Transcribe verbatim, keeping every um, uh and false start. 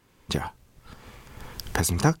자, 배승탁